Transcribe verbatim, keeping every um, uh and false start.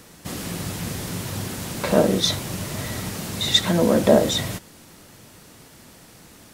because it's just kind of what it does.